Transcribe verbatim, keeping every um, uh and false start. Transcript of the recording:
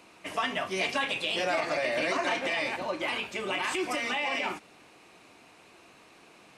Fun though. Yeah. It's like a game. Get out there. It ain't I like that. Oh, yeah. I do too. Like shooting, man.